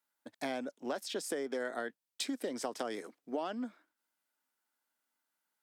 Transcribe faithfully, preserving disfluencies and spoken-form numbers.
And let's just say there are two things I'll tell you. One,